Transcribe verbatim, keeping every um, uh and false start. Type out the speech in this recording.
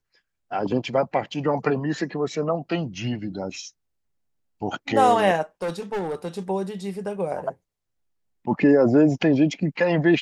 A gente vai partir de uma premissa que você não tem dívidas, porque, Não, é, tô de boa, tô de boa de dívida agora. porque às vezes tem gente que quer investir